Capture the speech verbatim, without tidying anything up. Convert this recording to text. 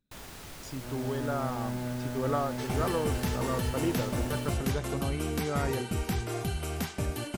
si tuve la, si tuve la, si tuve a, los, a las salitas, estas salidas que uno iba y el